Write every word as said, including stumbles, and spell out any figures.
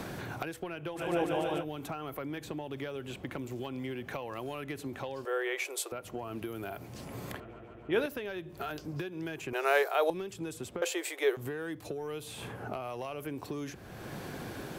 I just want to don't put it all at one time. If I mix them all together, it just becomes one muted color. I want to get some color variation, so that's why I'm doing that. The other thing I, I didn't mention, and I, I will mention this especially if you get very porous, uh, a lot of inclusion.